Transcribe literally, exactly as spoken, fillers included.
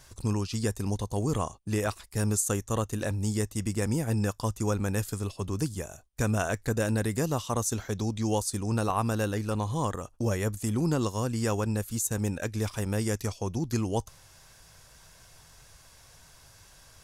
التكنولوجية المتطورة لإحكام السيطرة الأمنية بجميع النقاط والمنافذ الحدودية. كما أكد أن رجال حرس الحدود يواصلون العمل ليل نهار ويبذلون الغالي والنفيس من أجل حماية حدود الوطن